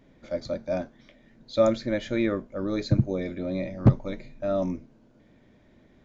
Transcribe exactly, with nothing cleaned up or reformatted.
effects like that. So I'm just going to show you a, a really simple way of doing it here real quick. Um,